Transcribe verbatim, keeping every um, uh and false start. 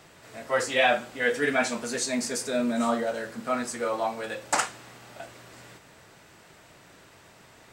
And of course, you have your three-dimensional positioning system and all your other components to go along with it.